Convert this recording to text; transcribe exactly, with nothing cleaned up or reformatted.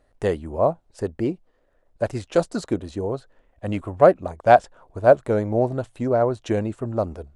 "There you are," said B. "That is just as good as yours, and you can write like that without going more than a few hours' journey from London."